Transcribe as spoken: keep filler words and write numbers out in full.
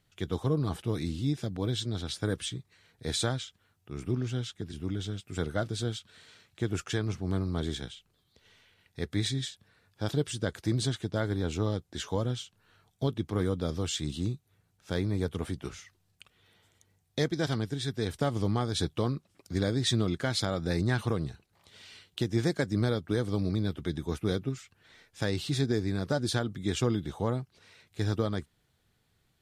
Και το χρόνο αυτό η γη θα μπορέσει να σας θρέψει, εσάς, τους δούλους σας και τις δούλες σας, τους εργάτες σας και τους ξένους που μένουν μαζί σας. Επίσης, θα θρέψει τα κτήνη σας και τα άγρια ζώα της χώρας, ό,τι προϊόντα δώσει η γη θα είναι για τροφή τους. Έπειτα θα μετρήσετε επτά εβδομάδες ετών, δηλαδή συνολικά σαράντα εννιά χρόνια. Και τη δέκατη μέρα του έβδομου μήνα του πεντηκοστού έτους θα ηχήσετε δυνατά τις άλπικες όλη τη χώρα και θα το, ανα...